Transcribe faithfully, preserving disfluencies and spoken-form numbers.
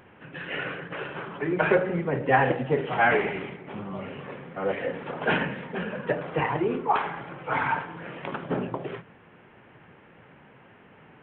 See my dad, you can't fire me. Oh, that's it. Daddy?